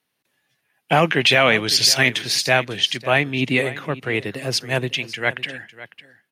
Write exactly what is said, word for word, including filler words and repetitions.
Al Gergawi was assigned to establish Dubai Media Incorporated as managing director.